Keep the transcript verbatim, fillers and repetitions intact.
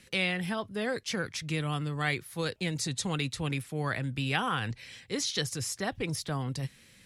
and help their church get on the right foot into twenty twenty-four and beyond. It's just a stepping stone to